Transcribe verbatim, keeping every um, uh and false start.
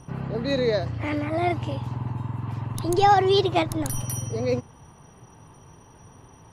எப்படி இருக்கு? நல்லா இருக்கு. இங்கே ஒரு வீடு கட்டணும். எங்க